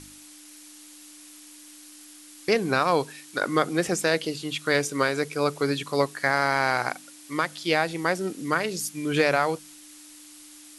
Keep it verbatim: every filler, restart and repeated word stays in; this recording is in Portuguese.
Penal? Na- ma- Nessa série que a gente conhece mais aquela coisa de colocar maquiagem mais, mais no geral